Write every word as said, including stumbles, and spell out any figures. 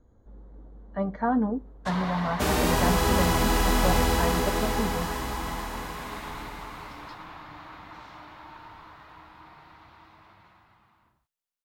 Ein Kanu, einigermaßen elegant gelenkt, erfordert einige Versuche.